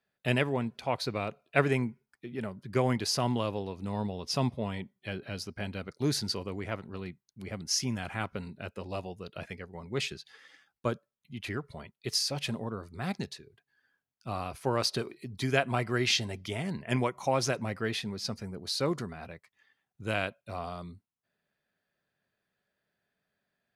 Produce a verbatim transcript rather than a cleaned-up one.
and everyone talks about everything, you know, going to some level of normal at some point as, as the pandemic loosens, although we haven't really, we haven't seen that happen at the level that I think everyone wishes. But to your point, it's such an order of magnitude uh, for us to do that migration again. And what caused that migration was something that was so dramatic that, um,